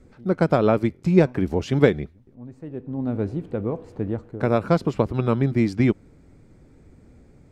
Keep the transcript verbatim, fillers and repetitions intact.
να καταλάβει τι ακριβώς συμβαίνει. Καταρχάς, προσπαθούμε να μην διεισδύουμε